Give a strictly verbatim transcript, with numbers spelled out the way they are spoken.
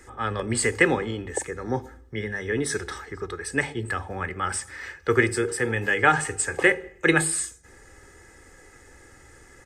あの、見せてもいいんですけども、見れないようにするということですね。インターホンあります。独立洗面台が設置されております。